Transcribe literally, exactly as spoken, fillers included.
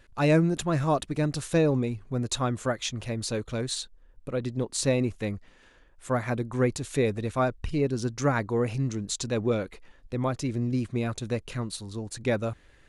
I own that my heart began to fail me when the time for action came so close, but I did not say anything, for I had a greater fear that if I appeared as a drag or a hindrance to their work, they might even leave me out of their counsels altogether.